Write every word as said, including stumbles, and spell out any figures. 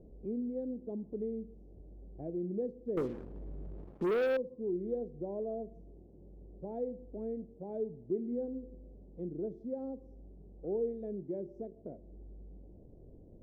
Indian companies have invested close to U S dollars five point five billion in Russia's oil and gas sector.